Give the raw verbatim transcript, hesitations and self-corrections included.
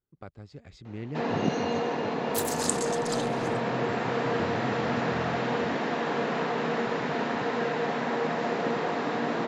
پتہٕ حض اسہِ میلیا